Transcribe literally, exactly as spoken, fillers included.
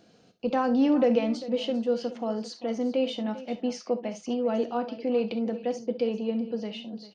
It argued against Bishop Joseph Hall's presentation of episcopacy while articulating the Presbyterian positions.